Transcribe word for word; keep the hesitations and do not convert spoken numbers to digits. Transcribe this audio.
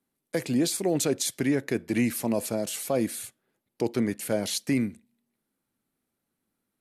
Ek lees vir ons uit Spreuke drie vanaf vers vyf tot en met vers tien.